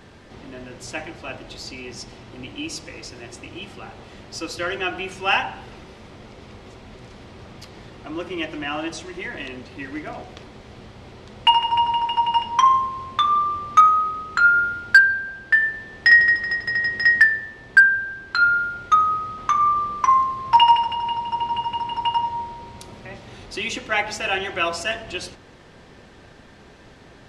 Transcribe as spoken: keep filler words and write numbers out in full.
And then the second flat that you see is in the E space, and that's the E flat. So starting on B flat, I'm looking at the mallet instrument here, and here we go. Okay, so you should practice that on your bell set. Just